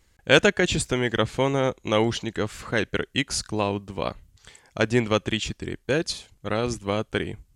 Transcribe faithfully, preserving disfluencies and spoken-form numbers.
Это качество микрофона наушников HyperX Cloud два. один, два, три, четыре, пять. Раз, два, три.